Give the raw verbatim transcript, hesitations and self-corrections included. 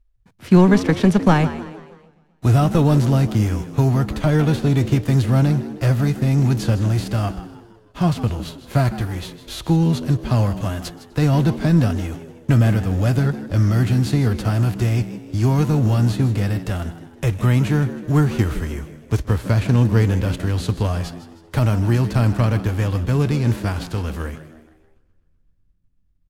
Fuel restrictions apply. Without the ones like you, who work tirelessly to keep things running, everything would suddenly stop. Hospitals, factories, schools, and power plants, they all depend on you. No matter the weather, emergency, or time of day, you're the ones who get it done. At Grainger, we're here for you, with professional-grade industrial supplies. Count on real-time product availability and fast delivery.